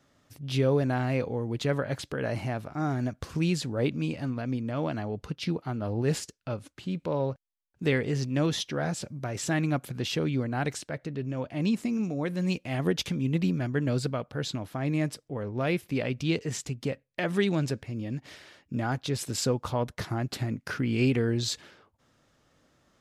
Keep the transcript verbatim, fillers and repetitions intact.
Joe and I, or whichever expert I have on, please write me and let me know, and I will put you on the list of people. There is no stress. By signing up for the show, you are not expected to know anything more than the average community member knows about personal finance or life. The idea is to get everyone's opinion, not just the so-called content creators